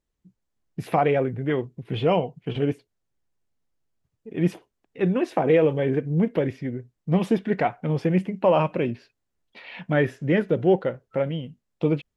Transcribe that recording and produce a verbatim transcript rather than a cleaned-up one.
esfarela, entendeu? O feijão, o feijão eles, eles, ele não esfarela, mas é muito parecido. Não sei explicar, eu não sei nem se tem palavra pra isso. Mas dentro da boca, pra mim, toda